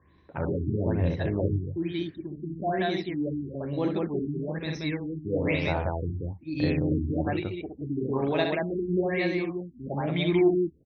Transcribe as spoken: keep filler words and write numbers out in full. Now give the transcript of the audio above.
algo así, bueno, es algo así. Sabe que el golpe fue vencido y robó la gran memoria de mi grupo.